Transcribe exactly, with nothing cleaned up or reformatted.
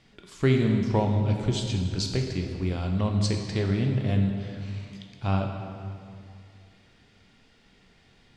freedom from a Christian perspective. We are non-sectarian, and uh,